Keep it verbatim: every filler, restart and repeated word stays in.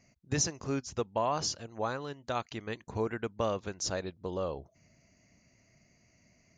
This includes the Boss and Weiland document quoted above and cited below.